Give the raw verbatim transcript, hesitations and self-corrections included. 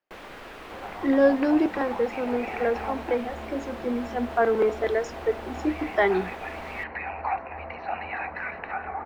Los lubricantes son mezclas complejas que se utilizan para humedecer la superficie cutánea.